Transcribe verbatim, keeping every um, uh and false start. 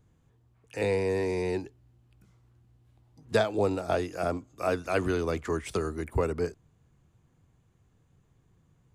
And that one, I, I, I really like George Thorogood quite a bit.